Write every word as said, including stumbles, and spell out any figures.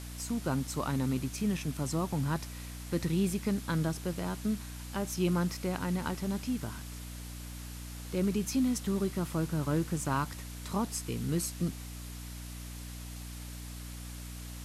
Zugang zu einer medizinischen Versorgung hat, wird Risiken anders bewerten als jemand, der eine Alternative hat. Der Medizinhistoriker Volker Rölke sagt, trotzdem müssten